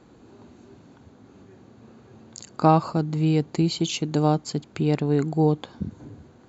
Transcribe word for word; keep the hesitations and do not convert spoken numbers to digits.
каха две тысячи двадцать первый год